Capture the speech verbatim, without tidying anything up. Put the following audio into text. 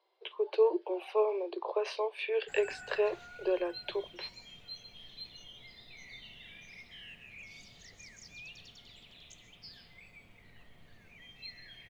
Les couteaux en forme de croissant furent extraits de la tourbe.